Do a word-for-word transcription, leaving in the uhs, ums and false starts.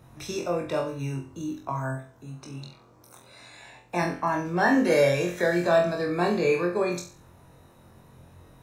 P O W E R E D. And on Monday, Fairy Godmother Monday, we're going to